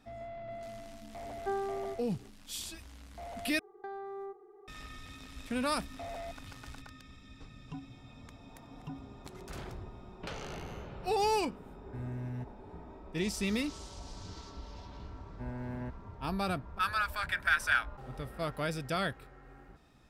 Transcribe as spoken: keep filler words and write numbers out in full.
Oh, shit. Get. Turn it off. Oh! Did he see me? I'm gonna, I'm gonna fucking pass out. What the fuck? Why is it dark?